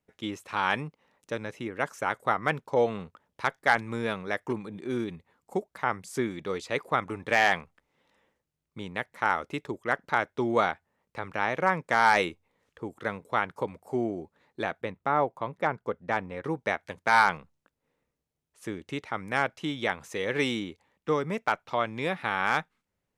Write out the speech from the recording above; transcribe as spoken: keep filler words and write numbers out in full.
ากีสถานเจ้าหน้าที่รักษาความมั่นคงพรรคการเมืองและกลุ่มอื่นๆคุกคามสื่อโดยใช้ความรุนแรงมีนักข่าวที่ถูกลักพาตัวทำร้ายร่างกายถูกรังควานข่มขู่และเป็นเป้าของการกดดันในรูปแบบต่างๆสื่อที่ทำหน้าที่อย่างเสรีโดยไม่ตัดทอนเนื้อหา